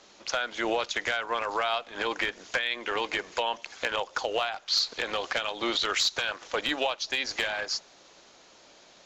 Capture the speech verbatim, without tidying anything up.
Sometimes you'll watch a guy run a route and he'll get banged or he'll get bumped and they'll collapse and they'll kind of lose their stem. But you watch these guys,